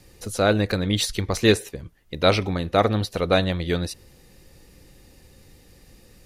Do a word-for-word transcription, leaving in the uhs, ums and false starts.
социально-экономическим последствиям и даже гуманитарным страданиям ее населения.